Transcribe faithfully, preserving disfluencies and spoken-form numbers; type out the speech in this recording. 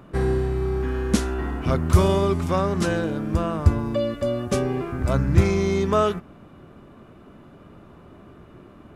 הכל כבר נאמר, אני מרגיש